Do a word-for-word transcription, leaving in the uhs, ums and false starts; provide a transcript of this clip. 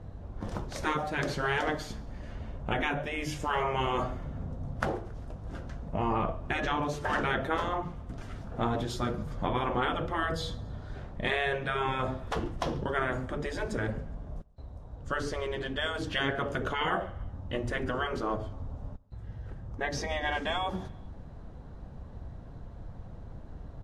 StopTech ceramics. I got these from uh, uh, edge autosport dot com, uh, just like a lot of my other parts. And uh, we're gonna put these in today. First thing you need to do is jack up the car and take the rims off. Next thing you're gonna do